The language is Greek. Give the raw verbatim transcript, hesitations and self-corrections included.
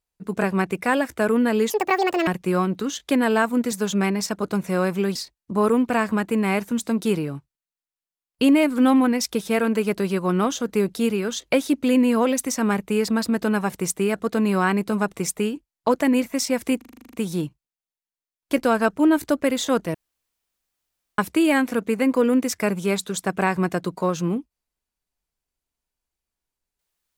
που πραγματικά λαχταρούν να λύσουν τα προβλήματα των αμαρτιών τους και να λάβουν τις δοσμένες από τον Θεό ευλογίες, μπορούν πράγματι να έρθουν στον Κύριο. Είναι ευγνώμονες και χαίρονται για το γεγονός ότι ο Κύριος έχει πλύνει όλες τις αμαρτίες μας με τον να βαπτιστεί από τον Ιωάννη τον Βαπτιστή, όταν ήρθε σε αυτή τη γη. Και το αγαπούν αυτό περισσότερο. Αυτοί οι άνθρωποι δεν κολλούν τις καρδιές τους στα πράγματα του κόσμου.